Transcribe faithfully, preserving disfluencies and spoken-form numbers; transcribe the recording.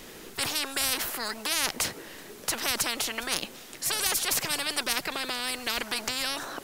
that he may forget to pay attention to me. So that's just kind of in the back of my mind, not a big deal.